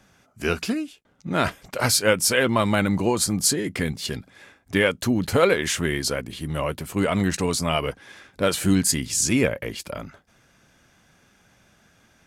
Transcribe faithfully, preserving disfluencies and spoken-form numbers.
»Wirklich?« »Na, das erzähl mal meinem großen C-Kindchen. Der tut höllisch weh, seit ich ihn mir heute früh angestoßen habe. Das fühlt sich sehr echt an.«